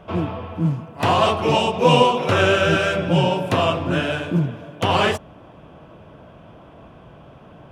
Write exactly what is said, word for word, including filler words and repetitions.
Ako Bohem